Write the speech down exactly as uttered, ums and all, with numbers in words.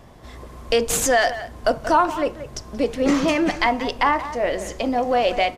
It's a, a conflict between him and the actors in a way that